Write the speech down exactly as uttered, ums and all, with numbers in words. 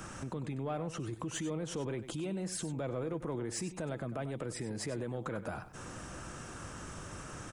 Continuaron sus discusiones sobre quién es un verdadero progresista en la campaña presidencial demócrata.